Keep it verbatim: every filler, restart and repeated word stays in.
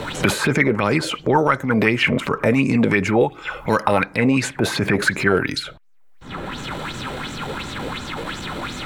specific advice or recommendations for any individual or on any specific securities.